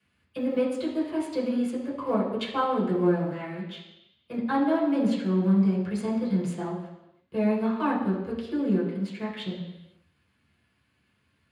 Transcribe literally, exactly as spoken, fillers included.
In the midst of the festivities at the court which followed the royal marriage, an unknown minstrel one day presented himself, bearing a harp of peculiar construction.